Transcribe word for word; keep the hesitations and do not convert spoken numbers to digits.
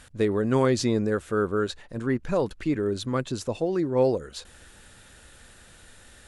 They were noisy in their fervors and repelled Peter as much as the holy rollers.